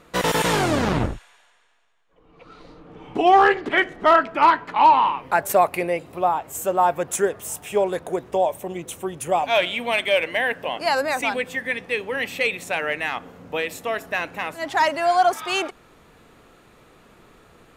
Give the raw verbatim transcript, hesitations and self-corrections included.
boring pittsburgh dot com. I talk in ink blots, saliva drips, pure liquid thought from each free drop. Oh, you want to go to Marathon? Yeah, the Marathon. See what you're going to do. We're in Shady Side right now, but it starts downtown. I'm going to try to do a little speed.